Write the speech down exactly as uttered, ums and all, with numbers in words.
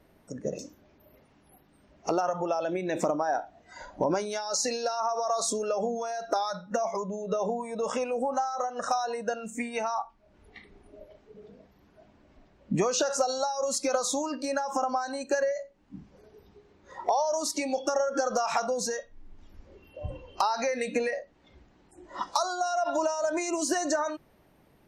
करेंगे। अल्लाह रब्बुल आलमीन ने फरमाया वमन यासिल्लाह व रसूलहु व यतअद्दा हुदूदहु युदखिलहु नारन खालिदन फीहा, जो शख्स अल्लाह और उसके रसूल की नाफरमानी करे और उसकी मुकर्रर करदा हदों से आगे निकले, अल्लाह रब्बुल आलमीन उसे जहन्नम